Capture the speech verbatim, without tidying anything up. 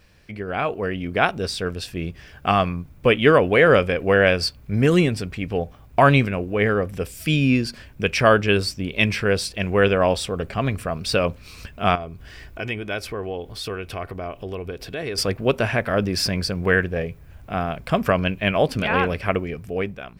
figure out where you got this service fee, um, but you're aware of it, whereas millions of people aren't even aware of the fees, the charges, the interest, and where they're all sort of coming from. So um, I think that's where we'll sort of talk about a little bit today. It's like, what the heck are these things and where do they uh, come from? And, and ultimately, yeah. like, how do we avoid them?